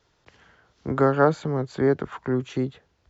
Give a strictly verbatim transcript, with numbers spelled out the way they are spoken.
гора самоцветов включить